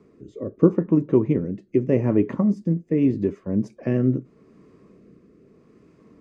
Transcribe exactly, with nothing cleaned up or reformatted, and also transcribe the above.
are perfectly coherent if they have a constant phase difference and